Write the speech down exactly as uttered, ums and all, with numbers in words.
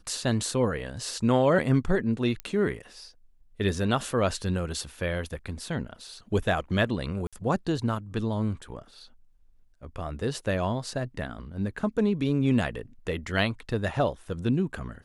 censorious nor impertinently curious. It is enough for us to notice affairs that concern us, without meddling with what does not belong to us. Upon this they all sat down, and the company being united, they drank to the health of the newcomers.